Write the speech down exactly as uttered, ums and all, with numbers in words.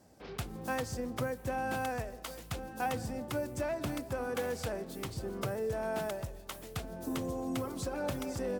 I sympathize, I sympathize with all the side chicks in my life. Ooh, I'm sorry, say